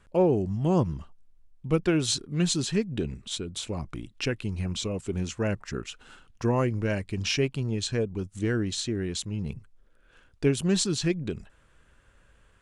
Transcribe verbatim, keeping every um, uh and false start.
"Oh, Mum! But there's Missus Higdon," said Sloppy, checking himself in his raptures, drawing back and shaking his head with very serious meaning. "There's Missus Higdon."